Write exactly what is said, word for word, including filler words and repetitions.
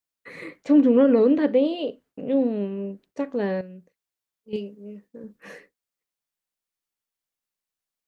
Trông chúng nó lớn thật ấy, nhưng mà chắc là thì